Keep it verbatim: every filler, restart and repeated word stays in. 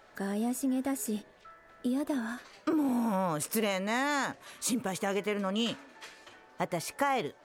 怪しげだし嫌だわ。もう失礼ね。心配してあげてるのに。私帰る。